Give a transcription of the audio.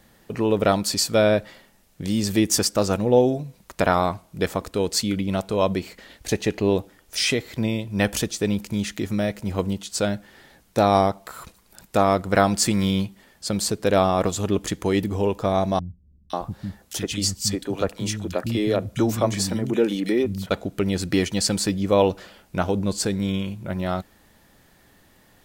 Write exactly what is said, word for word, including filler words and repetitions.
v rámci své výzvy Cesta za nulou, která de facto cílí na to, abych přečetl všechny nepřečtené knížky v mé knihovničce, tak, tak v rámci ní jsem se teda rozhodl připojit k holkám a, a přečíst si tuhle knížku taky a doufám, že se mi bude líbit. Tak úplně zběžně jsem se díval na hodnocení, na nějak